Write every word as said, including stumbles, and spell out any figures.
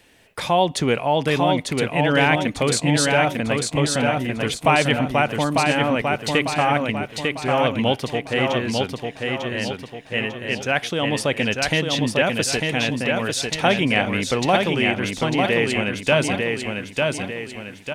called to it all day called long to, to it, interact and post new stuff and post new stuff. And there's five different platforms now, like with TikTok and TikTok, we all have multiple pages, multiple pages, and it's actually almost like an attention deficit kind of thing where it's tugging at me. But luckily, there's plenty of days when it doesn't.